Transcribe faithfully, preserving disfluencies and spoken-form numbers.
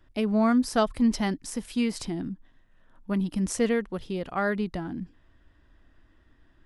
A warm self-content suffused him when he considered what he had already done.